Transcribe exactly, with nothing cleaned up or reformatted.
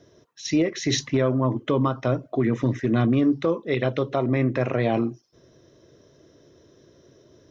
Sí existía un autómata cuyo funcionamiento era totalmente real.